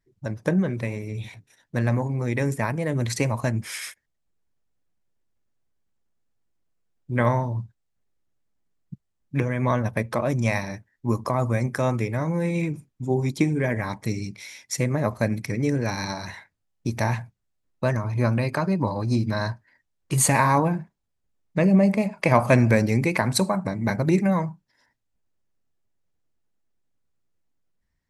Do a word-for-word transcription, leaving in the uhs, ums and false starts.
Mình tính mình thì mình là một người đơn giản cho nên mình xem hoạt hình. No, Doraemon là phải có ở nhà vừa coi vừa ăn cơm thì nó mới vui, chứ ra rạp thì xem mấy hoạt hình kiểu như là gì ta, với nội gần đây có cái bộ gì mà Inside Out á, mấy cái mấy cái cái hoạt hình về những cái cảm xúc á, bạn bạn có biết nó không?